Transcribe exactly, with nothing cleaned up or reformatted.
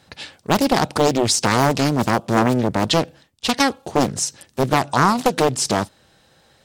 Ready to upgrade your style game without blowing your budget? Check out Quince. They've got all the good stuff